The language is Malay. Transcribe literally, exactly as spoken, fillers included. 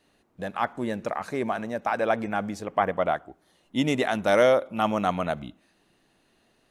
Dan aku yang terakhir, maknanya tak ada lagi Nabi selepas daripada aku. Ini di antara nama-nama Nabi.